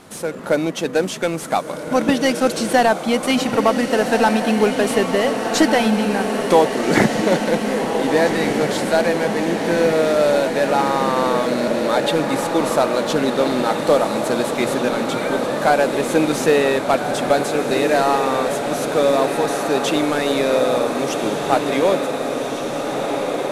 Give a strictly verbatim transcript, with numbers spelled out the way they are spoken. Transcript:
Că nu cedăm și că nu scapă. Vorbești de exorcizarea pieței și probabil te referi la mitingul P S D. Ce te-a indignat? Totul. Ideea de exorcizare mi-a venit de la acel discurs al acelui domn actor, am înțeles că este de la început, care adresându-se participanților de ieri a spus că au fost cei mai, nu știu, patrioti